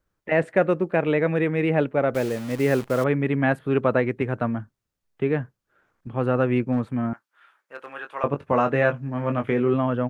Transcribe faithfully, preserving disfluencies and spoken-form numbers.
Test का तो तू कर लेगा, मेरी मेरी हेल्प करा, पहले मेरी हेल्प करा भाई, मेरी मैथ्स तुझे पता है कितनी खत्म है। ठीक है। बहुत ज़्यादा वीक हूँ उसमें मैं। या तो मुझे थोड़ा बहुत पढ़ा दे यार, मैं वरना फेल उल ना हो जाऊँ।